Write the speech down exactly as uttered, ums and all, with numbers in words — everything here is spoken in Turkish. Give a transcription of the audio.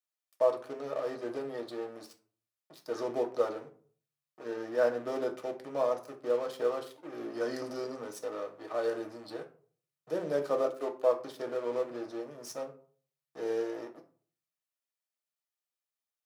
farkını ayırt edemeyeceğimiz işte robotların e, yani böyle topluma artık yavaş yavaş e, yayıldığını mesela bir hayal edince değil mi? Ne kadar çok farklı şeyler olabileceğini insan e,